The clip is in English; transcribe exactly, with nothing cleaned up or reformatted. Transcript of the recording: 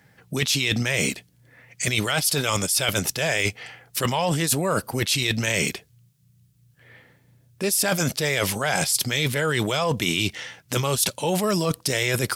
which he had made, and he rested on the seventh day from all his work which he had made. This seventh day of rest may very well be the most overlooked day of the